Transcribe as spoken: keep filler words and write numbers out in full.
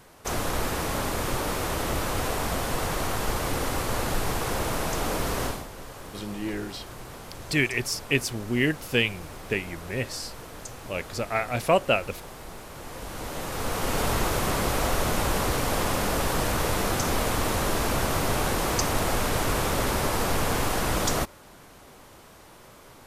Years. Dude, it's it's a weird thing that you miss, like, because I, I felt that the